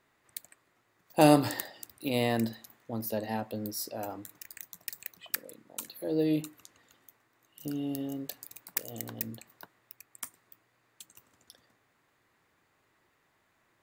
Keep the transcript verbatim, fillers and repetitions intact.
Um, and once that happens, um, should wait momentarily, and then